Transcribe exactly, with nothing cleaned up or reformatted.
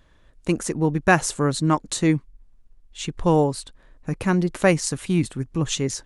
thinks it will be best for us not to—" She paused, her candid face suffused with blushes.